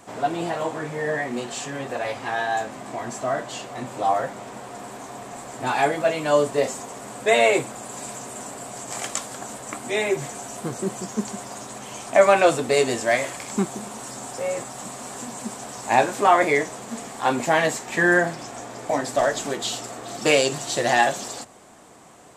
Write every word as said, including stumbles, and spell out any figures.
Let me head over here and make sure that I have cornstarch and flour. Now everybody knows this. Babe! Babe! Everyone knows what babe is, right? Babe. I have the flour here. I'm trying to secure cornstarch, which babe should have.